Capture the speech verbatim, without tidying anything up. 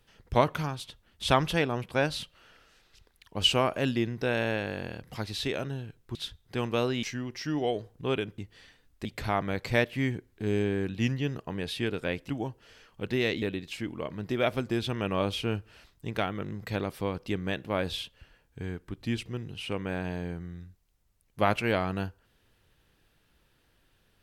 podcast, samtaler om stress. Og så er Linda praktiserende. Det har hun været i tyve tyve år. Noget af den. Det er Karma Kadji-linjen, øh, om jeg siger det rigtigt. Og det er jeg lidt i tvivl om. Men det er i hvert fald det, som man også øh, en gang imellem kalder for diamantvejs øh, buddhismen, som er øh, Vajrayana.